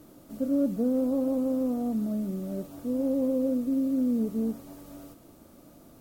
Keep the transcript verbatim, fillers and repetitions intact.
трудом и не